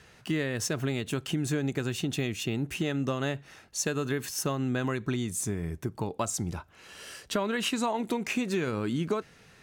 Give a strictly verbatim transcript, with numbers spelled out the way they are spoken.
기에 샘플링했죠. 김소연님께서 신청해 주신 피엠던의 Set Adrift on Memory Please 듣고 왔습니다. 자, 오늘의 시사 엉뚱 퀴즈. 이것